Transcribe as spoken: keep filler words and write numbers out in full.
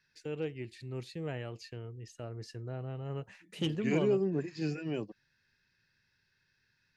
Sara Gülçin, Nurçin ve Yalçın ister misin? Na, na, na, na. Bildin mi onu? Görüyordum da hiç izlemiyordum.